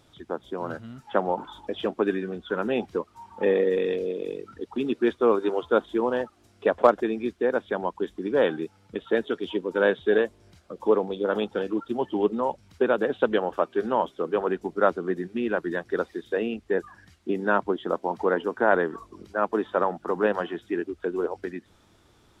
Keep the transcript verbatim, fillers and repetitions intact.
situazione, uh-huh. diciamo c'è un po' di ridimensionamento eh, e quindi questa è la dimostrazione che a parte l'Inghilterra siamo a questi livelli, nel senso che ci potrà essere ancora un miglioramento nell'ultimo turno. Per adesso abbiamo fatto il nostro, abbiamo recuperato, vedi il Milan, vedi anche la stessa Inter, il Napoli ce la può ancora giocare, il Napoli sarà un problema gestire tutte e due le competizioni.